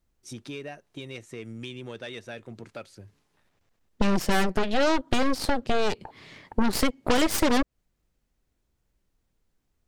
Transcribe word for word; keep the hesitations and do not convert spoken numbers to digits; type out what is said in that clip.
siquiera tiene ese mínimo detalle de saber comportarse. Exacto, yo pienso que no sé cuáles serán